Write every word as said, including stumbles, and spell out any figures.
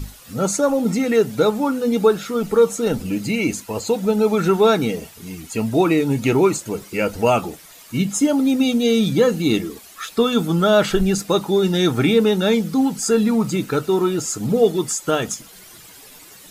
На самом деле, довольно небольшой процент людей способны на выживание, и тем более на геройство и отвагу. И тем не менее я верю, что и в наше неспокойное время найдутся люди, которые смогут стать